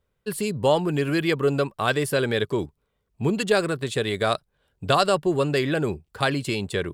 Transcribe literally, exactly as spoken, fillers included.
LC bomb నిర్వీర్య బృందం ఆదేశాల మేరకు ముందు జాగ్రత్త చర్యగా దాదాపు వంద ఇళ్లను ఖాళీ చేయించారు.